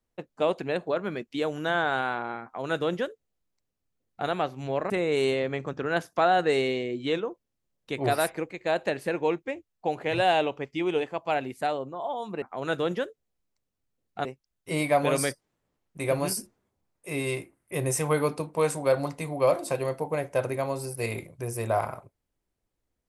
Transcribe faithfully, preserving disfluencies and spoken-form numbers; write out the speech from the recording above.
acabo de terminar de jugar, me metí a una, a una dungeon, a una mazmorra. Eh, me encontré una espada de hielo que cada, Uf, creo que cada tercer golpe congela al objetivo y lo deja paralizado. No, hombre, a una dungeon. Ah, y pero me... digamos, Ujú. digamos, eh, en ese juego tú puedes jugar multijugador, o sea, yo me puedo conectar, digamos, desde, desde la,